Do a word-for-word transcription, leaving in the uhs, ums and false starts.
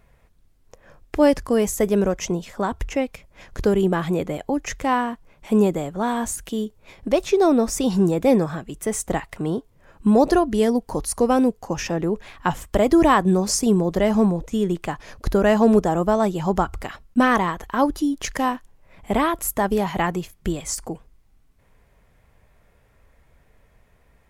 Poetkou je sedemročný chlapček, ktorý má hnedé očká, hnedé vlásky, väčšinou nosí hnedé nohavice s trakmi, modro-bielu kockovanú košeľu a vpredu rád nosí modrého motýlika, ktorého mu darovala jeho babka. Má rád autíčka, rád stavia hrady v piesku.